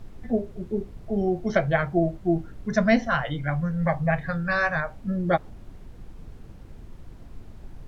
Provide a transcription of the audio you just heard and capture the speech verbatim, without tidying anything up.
กูกูกูกูกูสัญญากูกูกูจะไม่สายอีกแล้วมึงแบบนัดครั้งหน้านะมึงแบบ